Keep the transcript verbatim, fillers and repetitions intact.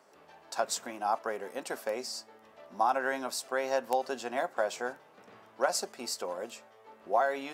touchscreen operator interface, monitoring of spray head voltage and air pressure, recipe storage, wire